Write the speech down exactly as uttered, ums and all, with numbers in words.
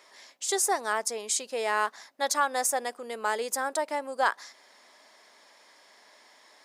ရှစ်ဆယ့်ငါးကြိမ်ရှိခဲ့ရာ၂၀၂၂ခုနှစ်မှာလေကြောင်းတိုက်ခိုက်မှုက